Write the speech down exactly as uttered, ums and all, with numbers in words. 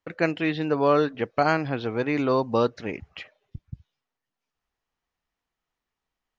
Other countries in the world, Japan has a very low birth rate.